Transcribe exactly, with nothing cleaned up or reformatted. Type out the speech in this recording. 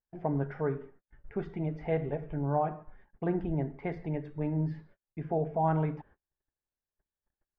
from the tree, twisting its head left and right, blinking and testing its wings before finally